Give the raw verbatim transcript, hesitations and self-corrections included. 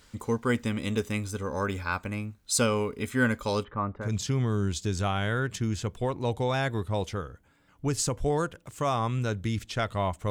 incorporate them into things that are already happening. So if you're in a college context, consumers desire to support local agriculture with support from the Beef Checkoff program.